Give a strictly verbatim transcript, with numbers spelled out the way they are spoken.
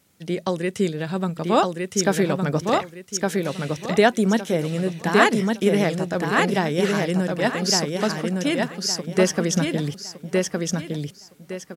de aldri tidligere har banket på, skal fylle opp med godteri. Skal fylle opp med godteri. Det at de markeringene der, de markeringene i det hele tatt har blitt en greie her i Norge, en greie her i Norge, det skal vi snakke litt, det skal vi snakke litt, det skal